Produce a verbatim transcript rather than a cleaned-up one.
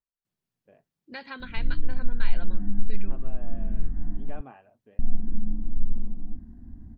对。那他们还买？那他们买了吗？最终？他们应该买了，对。